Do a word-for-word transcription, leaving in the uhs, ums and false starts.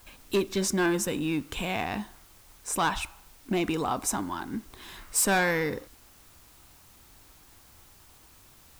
it just knows that you care slash maybe love someone. So